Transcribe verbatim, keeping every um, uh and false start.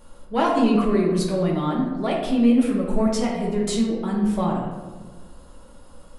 While the inquiry was going on, light came in from a quartet hitherto unthought of.